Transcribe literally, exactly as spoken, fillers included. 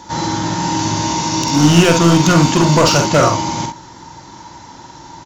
Я твой дом труба шатал.